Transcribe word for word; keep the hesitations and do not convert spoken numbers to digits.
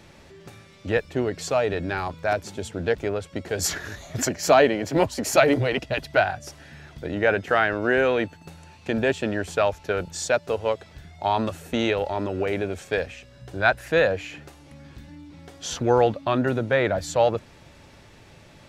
get too excited. Now, that's just ridiculous because it's exciting. It's the most exciting way to catch bass. But you got to try and really condition yourself to set the hook on the feel, on the way to the fish. That fish swirled under the bait. I saw the